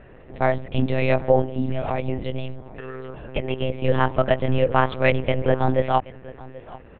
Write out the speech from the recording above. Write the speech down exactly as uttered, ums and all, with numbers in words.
First, enter your phone, email, or username. In the case you have forgotten your password, you can click on this option.